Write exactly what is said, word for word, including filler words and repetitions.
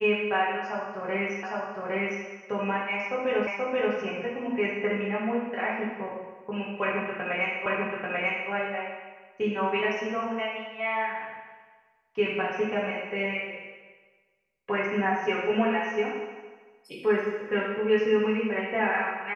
eh, varios autores autores toman esto, pero esto pero siempre como que termina muy trágico, como por ejemplo también en por ejemplo también en Twilight, si no hubiera sido una niña que básicamente, pues, nació como nació, Sí. pues, creo que hubiera sido muy diferente a a una